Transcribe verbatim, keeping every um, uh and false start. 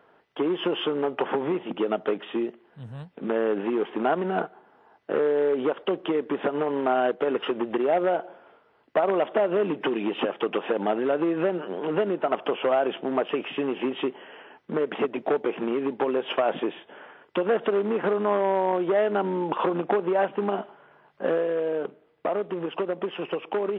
και ίσως να το φοβήθηκε να παίξει mm-hmm. με δύο στην άμυνα. Ε, γι' αυτό και πιθανόν να επέλεξε την τριάδα. Παρ' όλα αυτά δεν λειτουργήσε αυτό το θέμα. Δηλαδή δεν, δεν ήταν αυτός ο Άρης που μας έχει συνηθίσει με επιθετικό παιχνίδι, πολλές φάσεις. Το δεύτερο ημίχρονο για ένα χρονικό διάστημα, ε, παρότι βρισκόταν πίσω στο σκορ,